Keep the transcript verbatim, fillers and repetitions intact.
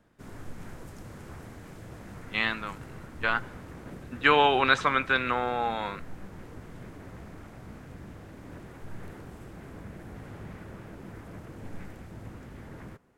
Entiendo, ya. Yo honestamente no...